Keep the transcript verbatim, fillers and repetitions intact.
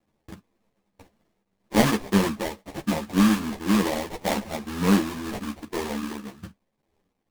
Understood that my dreams realized I had no reason to go on living.